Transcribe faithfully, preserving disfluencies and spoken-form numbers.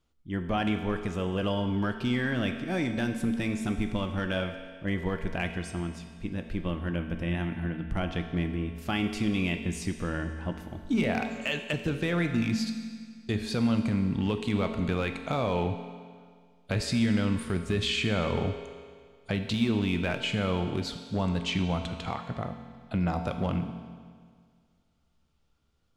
your body of work is a little murkier, like, oh, you've done some things some people have heard of, or you've worked with actors someone that people have heard of, but they haven't heard of the project, maybe fine-tuning it is super helpful. Yeah, at, at the very least, if someone can look you up and be like, oh, I see you're known for this show, ideally that show is one that you want to talk about, and not that one